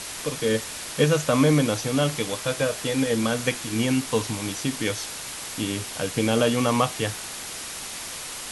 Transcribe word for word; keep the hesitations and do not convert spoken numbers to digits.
porque es hasta meme nacional que Oaxaca tiene más de quinientos municipios y al final hay una mafia.